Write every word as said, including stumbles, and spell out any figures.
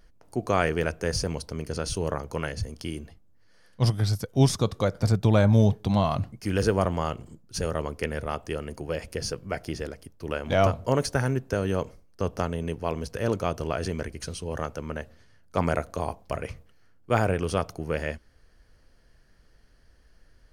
kukaan ei vielä tee semmoista, minkä saisi suoraan koneeseen kiinni. Uskotko, että se tulee muuttumaan? Kyllä se varmaan seuraavan generaation niin kuin vehkeessä väkiselläkin tulee, mutta Joo. onneksi tähän nyt on jo tota, niin, niin valmista. Elgatolla esimerkiksi on suoraan tämmöinen kamerakaappari, vähän reilu satkuvehe.